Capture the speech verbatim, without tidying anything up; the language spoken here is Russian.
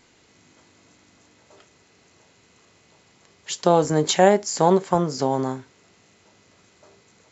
что означает сон фанзона